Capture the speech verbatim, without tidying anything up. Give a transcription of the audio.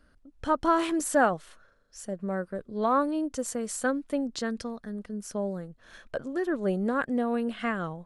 Papa himself, said Margaret, longing to say something gentle and consoling, but literally not knowing how.